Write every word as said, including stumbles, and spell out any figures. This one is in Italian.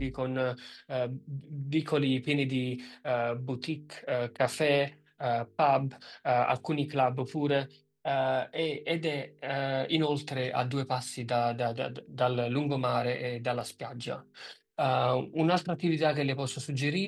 con eh, vicoli pieni di uh, boutique, uh, caffè, uh, pub, uh, alcuni club pure. Uh, e- ed è uh, inoltre a due passi da- da- da- dal lungomare e dalla spiaggia. Uh, un'altra attività che le posso suggerire